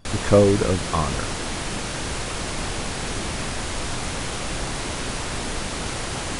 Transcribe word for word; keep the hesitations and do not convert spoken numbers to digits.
The Code of Honor.